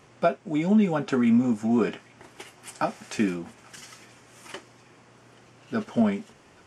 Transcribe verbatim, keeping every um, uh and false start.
But we only want to remove wood up to the point